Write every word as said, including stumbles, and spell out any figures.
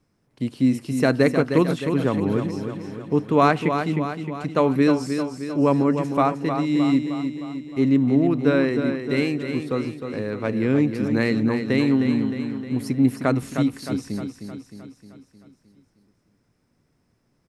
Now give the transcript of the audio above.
que, que, que se adequa a todos os tipos de amores, ou tu acha que, que, que talvez o amor de fato ele, ele muda, ele tem tipo, suas é, variantes, né? Ele não tem um, um significado fixo, assim.